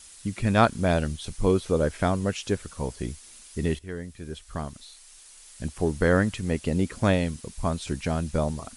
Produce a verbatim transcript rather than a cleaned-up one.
You cannot, madam, suppose that I found much difficulty in adhering to this promise, and forbearing to make any claim upon Sir John Belmont.